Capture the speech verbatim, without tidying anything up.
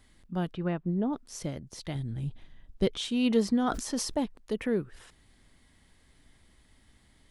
But you have not said, Stanley, that she does not suspect the truth.